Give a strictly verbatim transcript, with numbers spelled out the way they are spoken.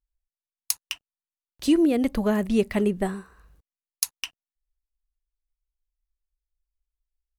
Kiumia nĩ tũgathiĩ kanitha.